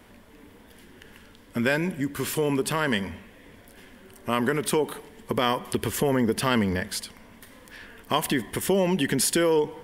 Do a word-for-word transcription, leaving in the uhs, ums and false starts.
And then you perform the timing. I'm going to talk about the performing the timing next. After you've performed, you can still